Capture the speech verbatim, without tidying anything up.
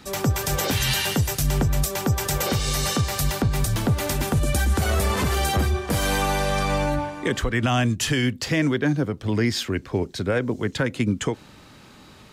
Yeah, twenty-nine to ten. We don't have a police report today, but we're taking talk.